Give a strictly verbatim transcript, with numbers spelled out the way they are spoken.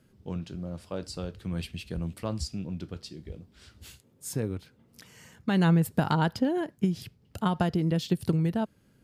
Und in meiner Freizeit kümmere ich mich gerne um Pflanzen und debattiere gerne. Sehr gut. Mein Name ist Beate. Ich arbeite in der Stiftung Mitarbeit.